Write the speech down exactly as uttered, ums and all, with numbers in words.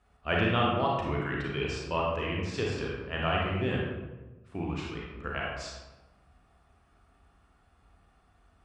I did not want to agree to this, but they insisted, and I gave in. Foolishly, perhaps.